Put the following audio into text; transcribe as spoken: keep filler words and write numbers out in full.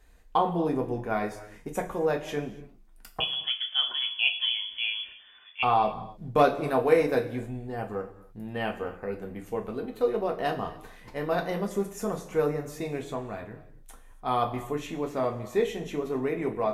Unbelievable, guys. It's a collection, uh, but in a way that you've never, never heard them before. But let me tell you about Emma. Emma, Emma Swift is an Australian singer-songwriter. Uh, before she was a musician, she was a radio broadcaster.